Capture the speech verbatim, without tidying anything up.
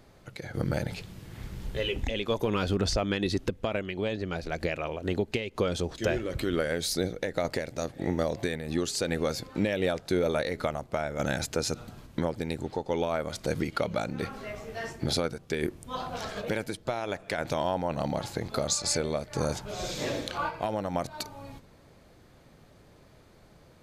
Oikein hyvä meininki. Eli, eli kokonaisuudessaan meni sitten paremmin kuin ensimmäisellä kerralla, niin kuin keikkojen suhteen? Kyllä, kyllä. Ja just eka kerta, kun me oltiin, niin just se niin kuin neljällä työllä ekana päivänä, ja sitten se, me oltiin niin kuin koko laivasta vikabändi. Me soitettiin periaatteessa päällekkäin tuon Amon Amartin kanssa sillä, että Amon Amart